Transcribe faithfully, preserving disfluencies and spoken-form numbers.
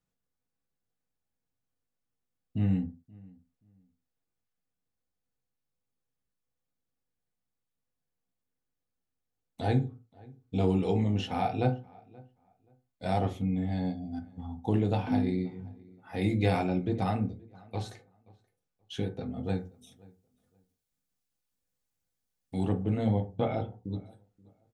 إمم. أيوه. لو الأم مش عاقلة اعرف إن ما هو كل ده حي... هيجي على البيت عندك أصلا، شئت أم أبيت. وربنا يوفقك.